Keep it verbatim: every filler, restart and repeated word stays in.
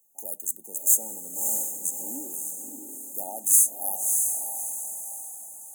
Correct, is because the Sermon on the Mount is real. God's uh,